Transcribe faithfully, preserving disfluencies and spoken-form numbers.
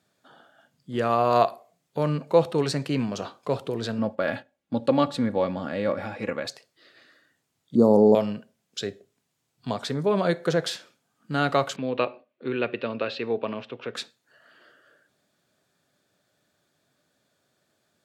Ja on kohtuullisen kimmosa, kohtuullisen nopea, mutta maksimivoimaa ei ole ihan hirveästi. Jolloin sitten maksimivoima ykköseksi, nämä kaksi muuta ylläpitoon tai sivupanostukseksi.